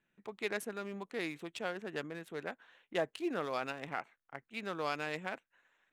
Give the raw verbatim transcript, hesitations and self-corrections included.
tipo quiere hacer lo mismo que hizo Chávez allá en Venezuela y aquí no lo van a dejar, aquí no lo van a dejar